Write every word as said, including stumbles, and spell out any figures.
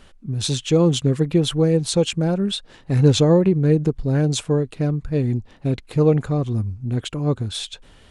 Missus Jones never gives way in such matters, and has already made the plans for a campaign at Killancodlem next August.